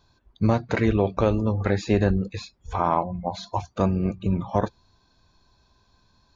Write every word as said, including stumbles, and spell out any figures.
Matrilocal residence is found most often in horses.